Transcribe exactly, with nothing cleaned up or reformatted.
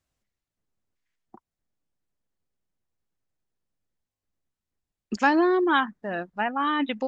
Vai lá, Marta. Vai lá, de